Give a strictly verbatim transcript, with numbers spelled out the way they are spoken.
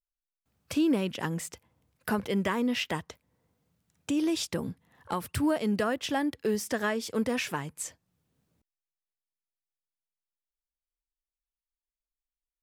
Teenage-Angst kommt in deine Stadt. Die Lichtung auf Tour in Deutschland, Österreich und der Schweiz.